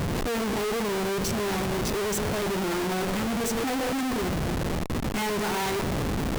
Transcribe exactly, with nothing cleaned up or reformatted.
He invited me to knowledge. It was quite a honor, and it was quite a honor. And I